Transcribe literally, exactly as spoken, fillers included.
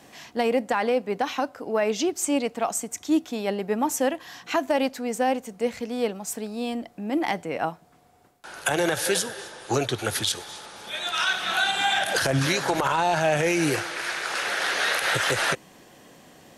ليرد عليه بضحك ويجيب سيرة رقصة كيكي يلي بمصر حذرت وزارة الداخلية المصريين من أدائها. أنا نفذه وأنتوا تنفذوه. خليكم معاها هي.